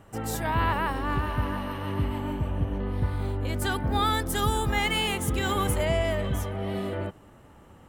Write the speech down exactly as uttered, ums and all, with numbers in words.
Try. It took one too many excuses.